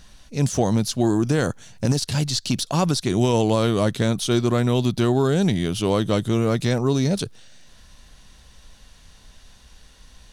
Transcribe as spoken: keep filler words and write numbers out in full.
informants were there. And this guy just keeps obfuscating. Well, I, I can't say that I know that there were any, so I, I, could, I can't really answer.